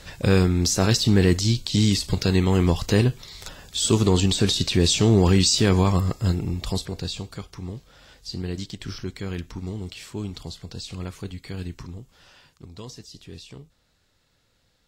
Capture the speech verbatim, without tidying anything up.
Euh, ça reste une maladie qui spontanément est mortelle, sauf dans une seule situation où on réussit à avoir un, un, une transplantation cœur-poumon. C'est une maladie qui touche le cœur et le poumon, donc il faut une transplantation à la fois du cœur et des poumons. Donc dans cette situation...